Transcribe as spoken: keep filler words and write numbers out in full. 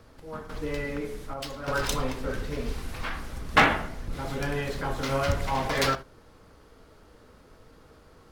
Fourth day of November twenty thirteen. Councilor Denny, Councilor Miller, all in favor?